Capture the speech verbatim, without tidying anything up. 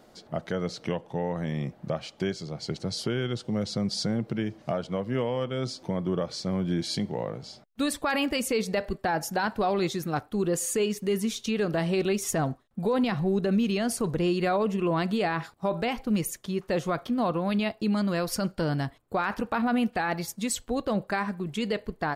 aquelas que ocorrem das terças às sextas-feiras, começando sempre às nove horas, com a duração de cinco horas. Dos quarenta e seis deputados da atual legislatura, seis desistiram da reeleição. Goni Arruda, Miriam Sobreira, Odilon Aguiar, Roberto Mesquita, Joaquim Noronha e Manuel Santana. Quatro parlamentares disputam o cargo de deputado.